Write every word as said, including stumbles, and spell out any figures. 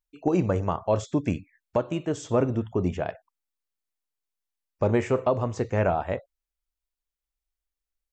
कोई महिमा और स्तुति पतित स्वर्गदूत को दी जाए। परमेश्वर अब हमसे कह रहा है